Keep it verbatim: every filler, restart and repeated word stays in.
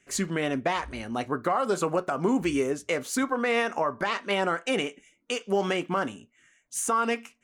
Superman and Batman. Like, regardless of what the movie is, if Superman or Batman are in it, it will make money. Sonic